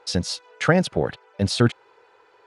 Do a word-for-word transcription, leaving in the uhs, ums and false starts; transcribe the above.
since transport and search